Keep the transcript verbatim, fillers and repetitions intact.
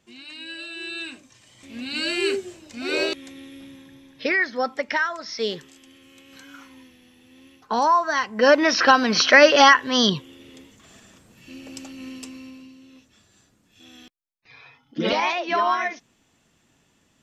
Here's what the cows see. All that goodness coming straight at me. Get yours.